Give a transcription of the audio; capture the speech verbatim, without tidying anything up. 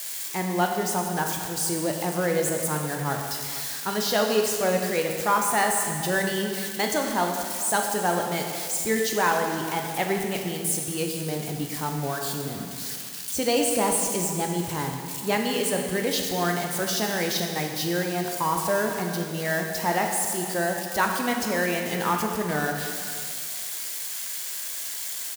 and love yourself enough to pursue whatever it is that's on your heart. On the show, we explore the creative process and journey, mental health, self-development, spirituality, and everything it means to be a human and become more human. Today's guest is Yemi Penn. Yemi is a British-born and first-generation Nigerian author, engineer, TEDx speaker, documentarian, and entrepreneur